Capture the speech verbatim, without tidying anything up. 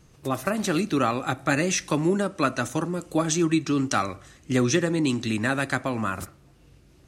La franja litoral apareix com una plataforma quasi horitzontal, lleugerament inclinada cap al mar.